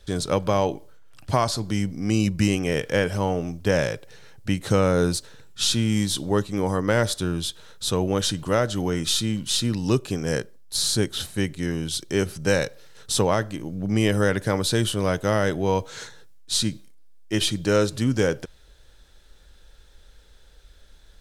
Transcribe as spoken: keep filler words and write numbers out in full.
about possibly me being a at-home dad because she's working on her master's. So when she graduates, she she looking at six figures, if that. So I get, me and her had a conversation like, all right, well, she if she does do that,